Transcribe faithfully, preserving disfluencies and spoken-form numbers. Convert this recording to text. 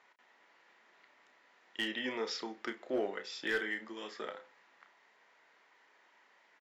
Ирина Салтыкова «Серые глаза».